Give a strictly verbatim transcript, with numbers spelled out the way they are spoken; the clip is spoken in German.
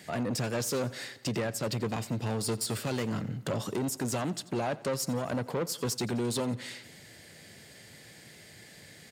ein Interesse, die derzeitige Waffenpause zu verlängern. Doch insgesamt bleibt das nur eine kurzfristige Lösung.